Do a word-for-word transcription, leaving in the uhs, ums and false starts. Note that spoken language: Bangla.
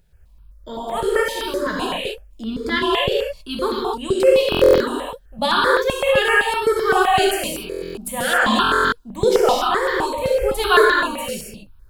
অপ্রত্যাশিতভাবে ইন্টারনেট এবং ইউটিউবে বাংলাদেশের এমন ধরা হয়েছে যা আমি দু সপ্তাহের মধ্যে খুঁজে বার করতেছি।